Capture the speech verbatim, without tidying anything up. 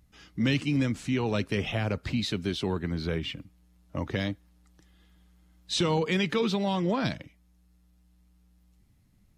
making them feel like they had a piece of this organization, okay? So, and it goes a long way.